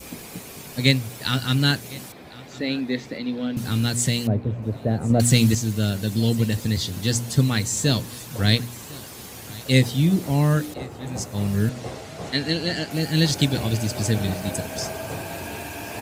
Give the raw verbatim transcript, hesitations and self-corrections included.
Again, I, I'm not saying this to anyone. I'm not saying like this is the stat. I'm not saying this is the, the global definition. Just to myself, right? If you are a business owner, and, and, and, and let's just keep it obviously specifically to detox.